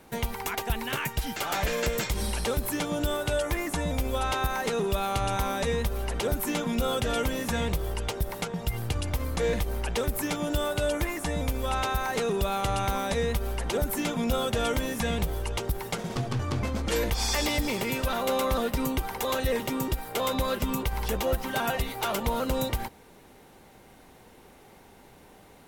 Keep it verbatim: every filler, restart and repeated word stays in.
Makanaki. I don't even know the reason why, oh, I, I don't even know the reason. I don't even know the reason why, oh, I, I don't even know the reason. Enemy riwa woju, oleju, omoju, sheboju lari, amonu.